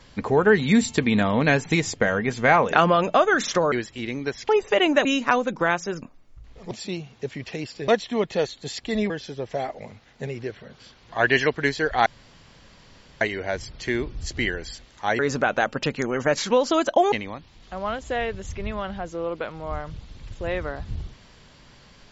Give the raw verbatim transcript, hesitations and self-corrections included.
Quarter used to be known as the Asparagus Valley. Among other stories, he was eating the skinny, fitting that see how the grass is. Let's see if you taste it. Let's do a test. The skinny versus a fat one. Any difference? Our digital producer, Ayu, has two spears. Ayu about that particular vegetable, so it's only anyone. I want to say the skinny one has a little bit more flavor.